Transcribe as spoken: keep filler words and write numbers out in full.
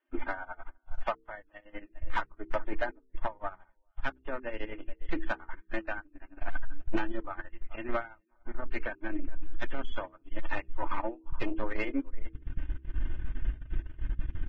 ฟังไปในหักคุยปฏิกันเพราะว่าท่านเจ้าได้ศึกษาในด้านนโยบายเห็นว่าวิปฏิกันนั้นพระเจ้าสอนให้พวกเขาเป็นตัวเอง